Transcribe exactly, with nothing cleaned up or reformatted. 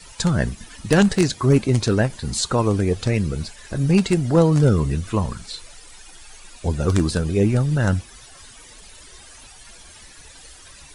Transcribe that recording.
time, Dante's great intellect and scholarly attainments had made him well known in Florence, although he was only a young man.